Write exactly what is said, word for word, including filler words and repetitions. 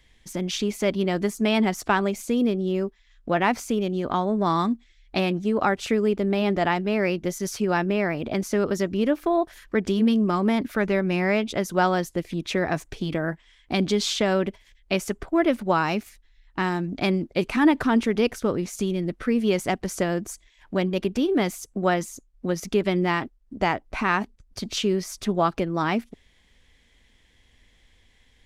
And she said, you know, this man has finally seen in you what I've seen in you all along. And you are truly the man that I married. This is who I married. And so it was a beautiful, redeeming moment for their marriage, as well as the future of Peter, and just showed a supportive wife. Um, and it kind of contradicts what we've seen in the previous episodes when Nicodemus was was given that that path to choose to walk in life.